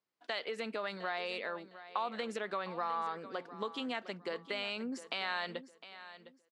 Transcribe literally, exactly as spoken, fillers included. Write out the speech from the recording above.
that isn't going right or all the things that are going wrong, like looking at the good things and